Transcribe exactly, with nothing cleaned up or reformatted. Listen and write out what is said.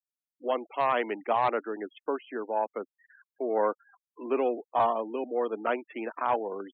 one time in Ghana during his first year of office for little uh, little more than nineteen hours